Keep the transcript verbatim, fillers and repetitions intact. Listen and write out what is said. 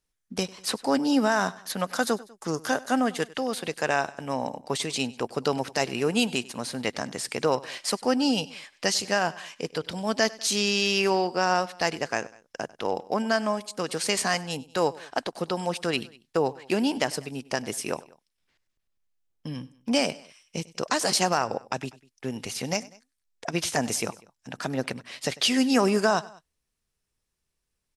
で、そこには、その家族、か、彼女と、それから、あの、ご主人と子供二人でよにんでいつも住んでたんですけど、そこに、私が、えっと、友達をが二人だから、あと、女の人、女性さんにんと、あと子供一人と、よにんで遊びに行ったんですよ。うん。で、えっと、朝シャワーを浴びるんですよね。浴びてたんですよ。あの、髪の毛も。そしたら急にお湯が